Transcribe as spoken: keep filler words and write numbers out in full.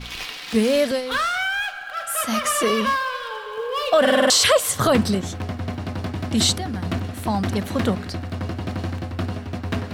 Bärig. Sexy. Oder scheißfreundlich. Die Stimme formt ihr Produkt.